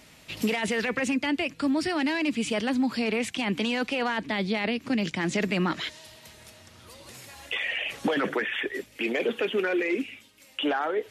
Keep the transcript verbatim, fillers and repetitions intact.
Gracias, representante. ¿Cómo se van a beneficiar las mujeres que han tenido que batallar con el cáncer de mama? Bueno, pues primero esta es una ley clave